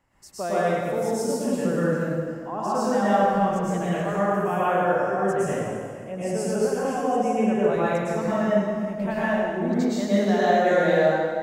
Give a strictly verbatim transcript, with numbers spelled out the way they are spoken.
Spike full suspension version also now comes in a carbon fiber hard tank. And so the special needing of the light to come in and kind of reach into that area